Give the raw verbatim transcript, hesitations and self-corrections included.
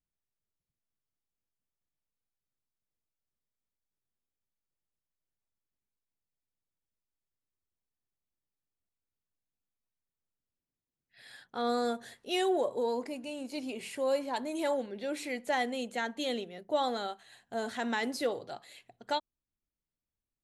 嗯，因为我我可以跟你具体说一下，那天我们就是在那家店里面逛了，呃，还蛮久的。